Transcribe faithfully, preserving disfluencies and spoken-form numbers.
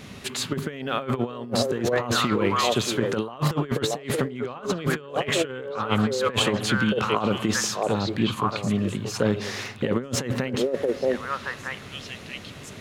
We've been overwhelmed these past few weeks just with the love that we've received from you guys, and we feel extra um, special to be part of this uh, beautiful community. So, yeah, we want to say thank you.